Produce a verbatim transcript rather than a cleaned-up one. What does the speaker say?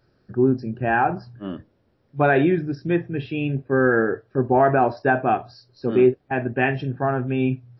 glutes and calves. Mm. But I use the Smith machine for, for barbell step-ups. So mm. basically I have the bench in front of me.